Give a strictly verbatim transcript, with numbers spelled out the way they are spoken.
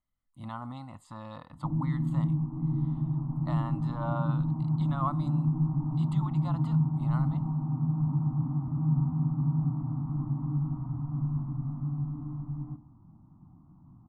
You know what I mean? It's a it's a weird thing. And, uh, you know, I mean, you do what you gotta do. You know what I mean?